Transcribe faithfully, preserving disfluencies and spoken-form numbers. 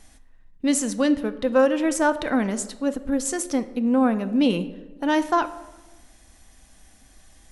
Missus Winthrop devoted herself to Ernest with a persistent ignoring of me that I thought